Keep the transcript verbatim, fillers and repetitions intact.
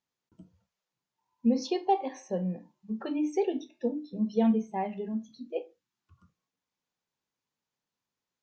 Monsieur Patterson, vous connaissez le dicton qui nous vient des sages de l'Antiquité ?